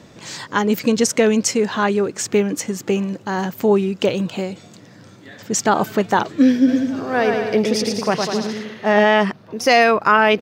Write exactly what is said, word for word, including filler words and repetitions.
And if you can just go into how your experience has been uh, for you getting here. If we start off with that. Right, interesting question. Uh, so I